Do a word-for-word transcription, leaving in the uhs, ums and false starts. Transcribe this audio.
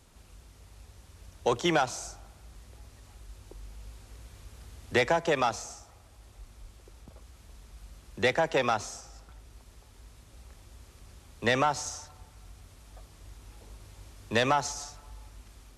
起きます。出かけます。出かけます。寝ます。寝ます。